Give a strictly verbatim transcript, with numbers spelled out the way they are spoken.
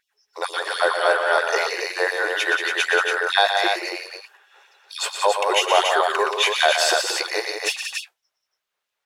Like right around eighty there, Jerry Jerry at eighty. So I'll push my push at seventy-eight.